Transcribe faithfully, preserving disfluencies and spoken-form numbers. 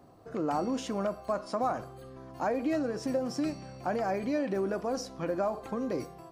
Lalu शिवणप्पा Chavan, ideal residency आणि ideal developers फडगाव Khonde